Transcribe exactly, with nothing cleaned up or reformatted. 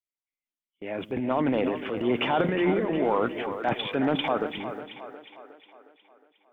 He has been nominated for the Academy Award for Best Cinematography.